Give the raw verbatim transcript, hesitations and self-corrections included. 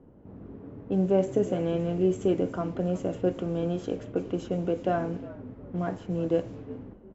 Investors and analysts say the company's efforts to manage expectations better are much needed.